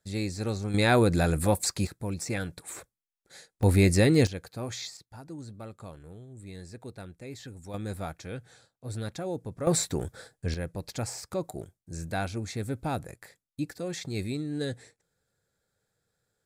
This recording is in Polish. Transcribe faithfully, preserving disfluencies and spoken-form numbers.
bardziej zrozumiałe dla lwowskich policjantów. Powiedzenie, że ktoś spadł z balkonu w języku tamtejszych włamywaczy oznaczało po prostu, że podczas skoku zdarzył się wypadek i ktoś niewinny